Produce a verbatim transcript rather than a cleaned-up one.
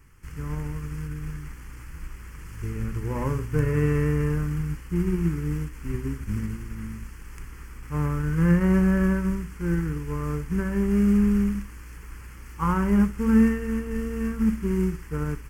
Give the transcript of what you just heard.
It was then she refused me. Her answer was nay. I have plenty such